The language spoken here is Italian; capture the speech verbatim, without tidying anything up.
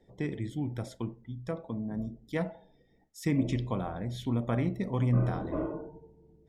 risulta scolpita con una nicchia semicircolare sulla parete orientale.